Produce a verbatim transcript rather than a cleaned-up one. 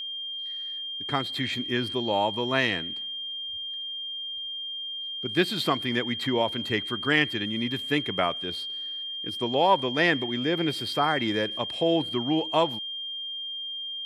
The Constitution is the law of the land. But this is something that we too often take for granted, and you need to think about this. It's the law of the land, but we live in a society that upholds the rule of